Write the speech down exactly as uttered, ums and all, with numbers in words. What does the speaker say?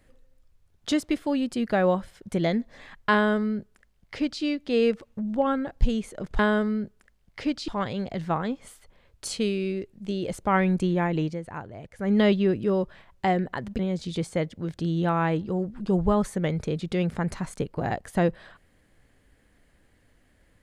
Just before you do go off, Dylan, um, could you give one piece of um, could you parting advice to the aspiring D E I leaders out there? Because I know you, you're um, at the beginning, as you just said, with D E I, you're you're well cemented. You're doing fantastic work. So